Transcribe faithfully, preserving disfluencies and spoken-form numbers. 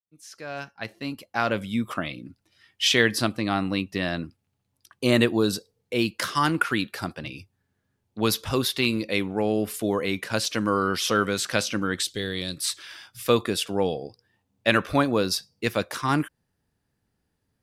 I think out of Ukraine, shared something on LinkedIn, and it was a concrete company was posting a role for a customer service, customer experience focused role. And her point was, if a concrete